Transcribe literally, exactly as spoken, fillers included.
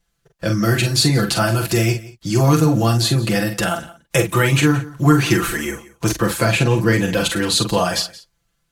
Emergency or time of day, you're the ones who get it done. At Grainger, we're here for you with professional-grade industrial supplies.